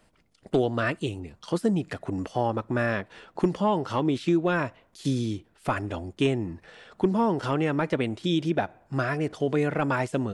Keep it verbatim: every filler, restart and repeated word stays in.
ตัวมาร์กเองเนี่ยเขาสนิทกับคุณพ่อมากๆคุณพ่อของเขามีชื่อว่าคีฟานดองเกนคุณพ่อของเขาเนี่ยมักจะเป็นที่ที่แบบมาร์กเนี่ยโทรไประบายเสม